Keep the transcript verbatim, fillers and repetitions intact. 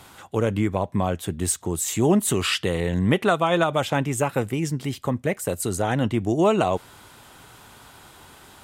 oder die überhaupt mal zur Diskussion zu stellen. Mittlerweile aber scheint die Sache wesentlich komplexer zu sein und die Beurlaubung